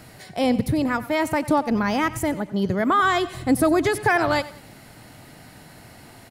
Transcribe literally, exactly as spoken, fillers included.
And between how fast I talk and my accent, like neither am I. And so we're just kind of like,